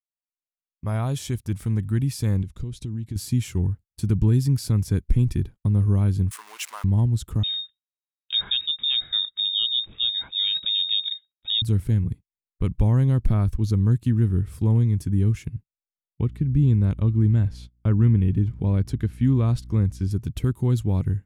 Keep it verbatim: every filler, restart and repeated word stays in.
My eyes shifted from the gritty sand of Costa Rica's seashore to the blazing sunset painted on the horizon from which my mom was crying. Our family, but barring our path was a murky river flowing into the ocean. What could be in that ugly mess? I ruminated while I took a few last glances at the turquoise water